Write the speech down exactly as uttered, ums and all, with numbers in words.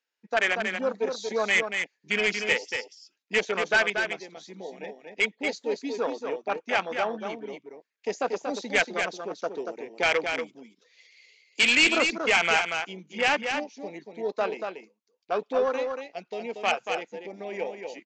la miglior versione di noi stessi. Io sono Davide Mastrosimone e in questo episodio partiamo da un libro che è stato consigliato da un ascoltatore, caro Guido. Il libro si chiama In viaggio con il tuo talento. L'autore Antonio Fazzari è qui con noi oggi.